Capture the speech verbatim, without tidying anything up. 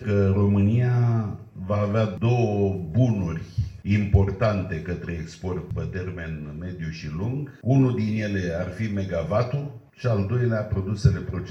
că România va avea două bunuri importante către export pe termen mediu și lung. Unul din ele ar fi megavatul și al doilea produsele procesate.